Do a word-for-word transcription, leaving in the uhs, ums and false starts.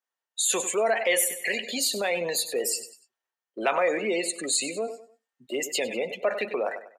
Su flora es riquísima en especies, la mayoría exclusiva de este ambiente particular.